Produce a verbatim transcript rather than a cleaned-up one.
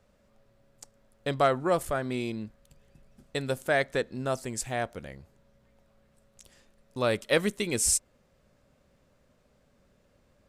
And by rough, I mean in the fact that nothing's happening. Like, everything is...